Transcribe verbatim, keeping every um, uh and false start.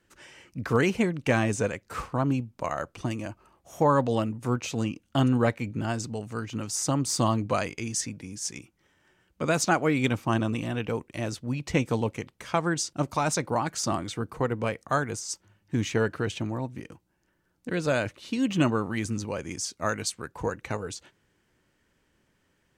Gray-haired guys at a crummy bar playing a horrible and virtually unrecognizable version of some song by A C D C. But that's not what you're going to find on The Antidote as we take a look at covers of classic rock songs recorded by artists who share a Christian worldview. There is a huge number of reasons why these artists record covers.